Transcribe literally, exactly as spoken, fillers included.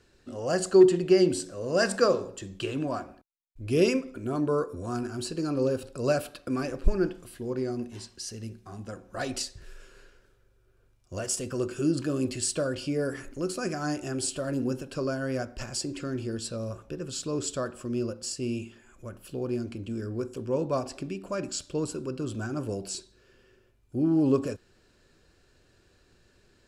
Let's go to the games. Let's go to game one. Game number one. I'm sitting on the left. Left. My opponent, Florian, is sitting on the right. Let's take a look who's going to start here. It looks like I am starting with the Talaria passing turn here, so a bit of a slow start for me. Let's see what Florian can do here with the robots. Can be quite explosive with those mana volts. Ooh, look at